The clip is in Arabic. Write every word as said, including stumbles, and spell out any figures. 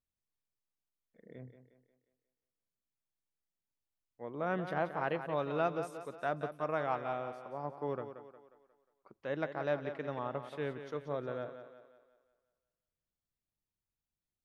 والله مش عارف عارفها ولا لا، بس كنت قاعد بتفرج على صباح كورة. كنت قايل لك عليها قبل كده، ما اعرفش بتشوفها ولا لا.